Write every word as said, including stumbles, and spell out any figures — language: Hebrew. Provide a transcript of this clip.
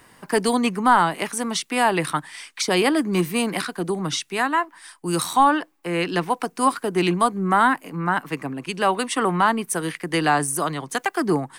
הכדור נגמר, איך זה משפיע עליך? כשהילד מבין איך הכדור משפיע עליו, הוא יכול אה, לבוא פתוח כדי ללמוד מה, מה, וגם להגיד להורים שלו מה אני צריך כדי לעזור, אני רוצה את הכדור.